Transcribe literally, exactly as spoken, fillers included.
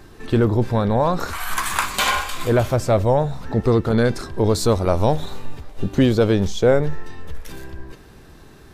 qui est le gros point noir, et la face avant qu'on peut reconnaître au ressort à l'avant. Et puis vous avez une chaîne